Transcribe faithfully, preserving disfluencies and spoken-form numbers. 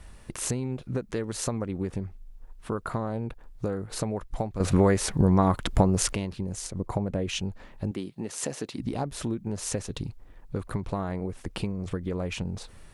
It seemed that there was somebody with him, for a kind, though somewhat pompous voice remarked upon the scantiness of accommodation and the necessity, the absolute necessity, of complying with the king's regulations.